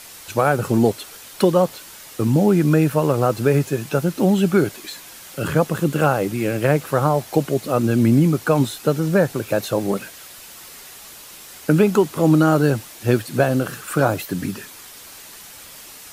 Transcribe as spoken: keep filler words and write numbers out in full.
zwaardige lot, totdat een mooie meevaller laat weten dat het onze beurt is. Een grappige draai die een rijk verhaal koppelt aan de minieme kans dat het werkelijkheid zal worden. Een winkelpromenade heeft weinig fraais te bieden.